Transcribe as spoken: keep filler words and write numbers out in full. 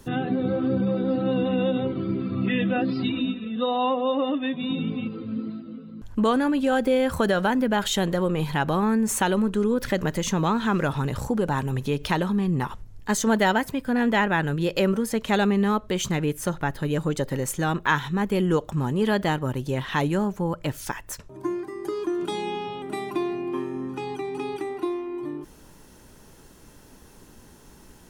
با نام یاد خداوند بخشنده و مهربان، سلام و درود خدمت شما همراهان خوب برنامه کلام ناب. از شما دعوت میکنم در برنامه امروز کلام ناب بشنوید صحبت‌های حجت الاسلام احمد لقمانی را درباره حیا و عفت.